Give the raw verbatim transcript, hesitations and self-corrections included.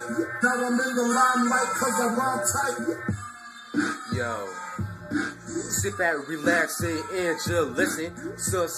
Now I'm in the limelight cause I'm on tight. Yo, sit back, relax, and enjoy, listen. So